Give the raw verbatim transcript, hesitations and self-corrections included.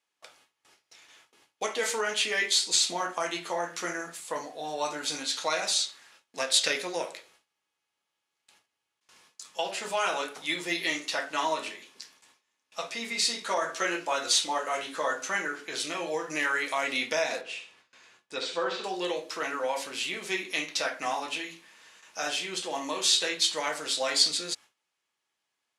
What differentiates the Smart I D card printer from all others in its class? Let's take a look. Ultraviolet U V ink technology. A P V C card printed by the Smart I D card printer is no ordinary I D badge. This versatile little printer offers U V ink technology as used on most states' driver's licenses